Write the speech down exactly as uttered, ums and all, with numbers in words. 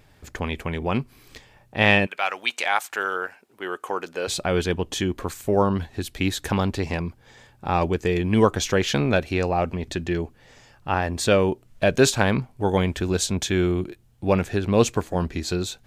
of twenty twenty-one. And about a week after we recorded this, I was able to perform his piece, Come Unto Him, uh, with a new orchestration that he allowed me to do. Uh, and so at this time, we're going to listen to one of his most performed pieces,